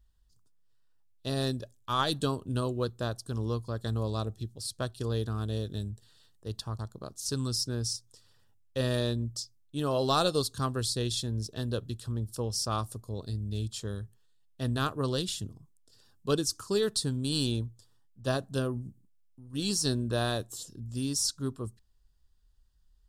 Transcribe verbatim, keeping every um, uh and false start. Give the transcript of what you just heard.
And I don't know what that's going to look like. I know a lot of people speculate on it, and they talk, talk about sinlessness. And, you know, a lot of those conversations end up becoming philosophical in nature and not relational. But it's clear to me that the reason that this group of